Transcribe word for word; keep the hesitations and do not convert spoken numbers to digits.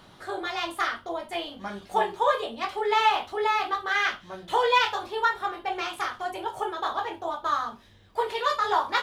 คือแมลงสาบตัวจริงคนพูดอย่างเงี้ยทุเรศทุเรศมากๆทุเรศตรงที่ว่าพอมันเป็นแมลงสาบตัวจริงแล้วคุณมาบอกว่าเป็นตัวปลอมคุณคิดว่าตลกนะ